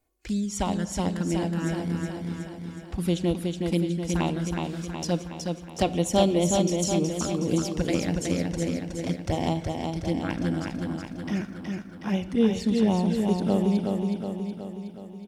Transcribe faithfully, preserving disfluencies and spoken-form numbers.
pige sejler til at komme ind og lege professionelt, professionelt, kvindelig sejler, sejler. Så, så der bliver taget en masse initiativer for at inspirere til, at der er, der er den vej, man vej, man vej. Ej, det synes jeg er fedt.